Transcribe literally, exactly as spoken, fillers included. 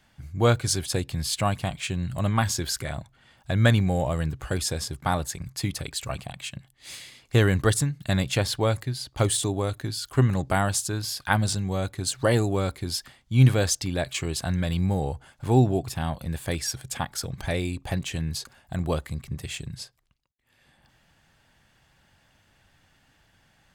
Workers have taken strike action on a massive scale, and many more are in the process of balloting to take strike action. Here in Britain, N H S workers, postal workers, criminal barristers, Amazon workers, rail workers, university lecturers and many more have all walked out in the face of attacks on pay, pensions and working conditions.